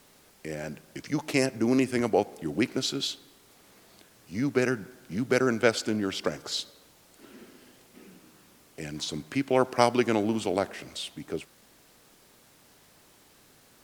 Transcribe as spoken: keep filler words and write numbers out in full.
And if you can't do anything about your weaknesses, you better, you better invest in your strengths. And some people are probably going to lose elections because